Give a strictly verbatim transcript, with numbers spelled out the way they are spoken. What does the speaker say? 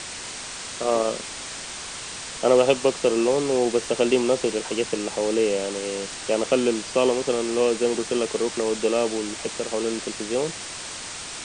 اه انا بحب اكسر اللون وبس اخليه مناسب للحاجات اللي حواليا يعني. يعني اخلي الصاله مثلا اللي هو زي ما قلت لك الركنه والدولاب والحته اللي حوالين التلفزيون